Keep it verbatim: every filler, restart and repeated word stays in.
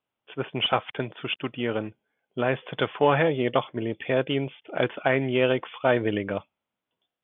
Rechtswissenschaften zu studieren, leistete vorher jedoch Militärdienst als Einjährig-Freiwilliger.